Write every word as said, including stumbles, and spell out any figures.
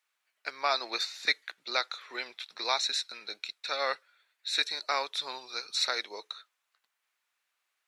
A man with thick black rimmed glasses and a guitar sitting out on the sidewalk.